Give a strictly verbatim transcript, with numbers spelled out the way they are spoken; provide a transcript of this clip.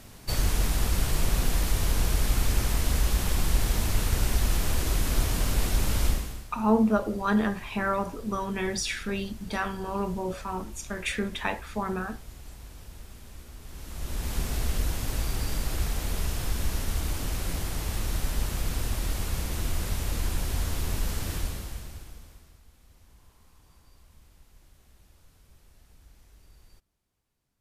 All but one of Harold Lohner's free downloadable fonts are TrueType format.